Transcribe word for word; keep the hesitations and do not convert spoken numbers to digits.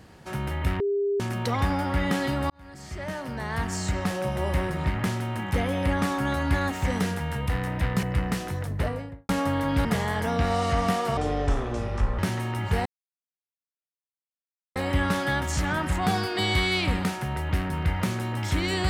Don't really wanna sell my soul. They don't know nothing. They don't know at all. They, they don't have time for me. Kill